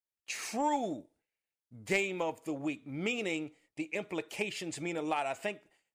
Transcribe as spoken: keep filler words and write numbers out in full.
true game of the week, meaning the implications mean a lot. I think